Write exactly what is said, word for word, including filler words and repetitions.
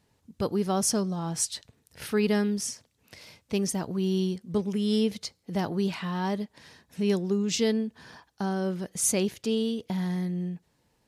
but we've also lost freedoms, things that we believed that we had, the illusion of safety and